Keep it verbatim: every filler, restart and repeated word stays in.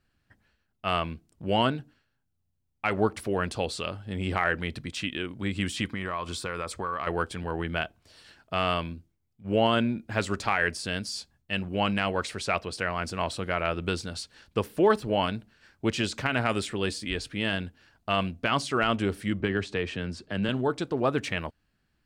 Um, one, I worked for in Tulsa, and he hired me to be chief. He was chief meteorologist there. That's where I worked and where we met. Um, one has retired since, and one now works for Southwest Airlines and also got out of the business. The fourth one, which is kind of how this relates to E S P N, um, bounced around to a few bigger stations and then worked at the Weather Channel.